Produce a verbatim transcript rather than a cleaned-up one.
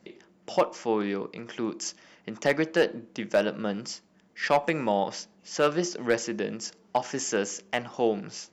portfolio includes integrated developments, shopping malls, serviced residence, offices and homes.